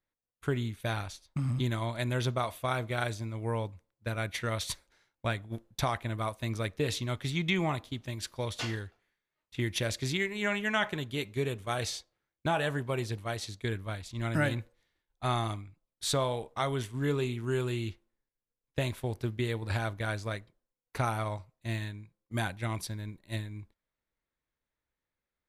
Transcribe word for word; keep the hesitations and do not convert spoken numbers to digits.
pretty fast, mm-hmm. you know, and there's about five guys in the world that I trust, like w- talking about things like this, you know, cause you do want to keep things close to your, to your chest. Cause you're, you know, you're not going to get good advice. Not everybody's advice is good advice. You know what I right. mean? Um, so I was really, really thankful to be able to have guys like Kyle and Matt Johnson and, and